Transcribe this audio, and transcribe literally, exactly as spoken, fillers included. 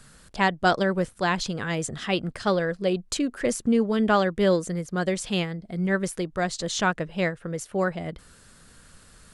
Tad Butler, with flashing eyes and heightened color, laid two crisp new one dollar bills in his mother's hand and nervously brushed a shock of hair from his forehead.